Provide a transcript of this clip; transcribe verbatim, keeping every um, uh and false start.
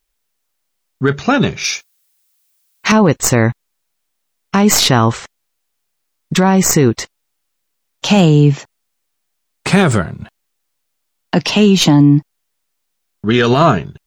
Replenish. Howitzer. Ice shelf. Dry suit. Cave. Cavern. Occasion. Realign.